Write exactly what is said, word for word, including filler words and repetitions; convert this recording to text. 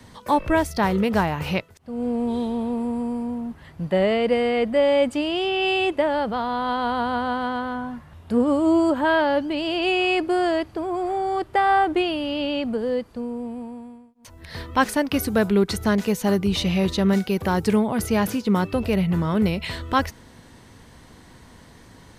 ऑपरा style में गाया है। तू दर्द जी दवा, तू हबीब, तू तबीब, तू। पाकिस्तान के सूबा बलूचिस्तान के सरहदी शहर चमन के ताजरों और सियासी जमातों के रहनुमाओं ने पाकिस्तान